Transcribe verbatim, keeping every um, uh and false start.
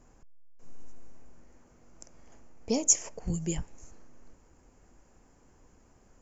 пять в кубе